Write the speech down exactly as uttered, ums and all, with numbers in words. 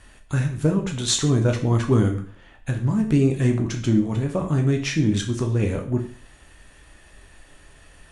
I have vowed to destroy that white worm, and my being able to do whatever I may choose with the lair would